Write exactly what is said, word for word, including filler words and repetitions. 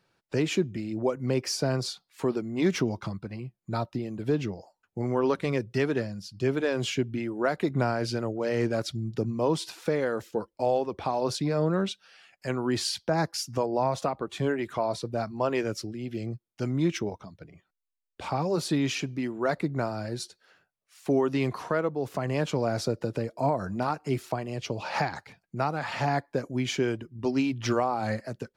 They should be what makes sense for the mutual company, not the individual. When we're looking at dividends, dividends should be recognized in a way that's the most fair for all the policy owners and respects the lost opportunity cost of that money that's leaving the mutual company. Policies should be recognized for the incredible financial asset that they are, not a financial hack, not a hack that we should bleed dry at the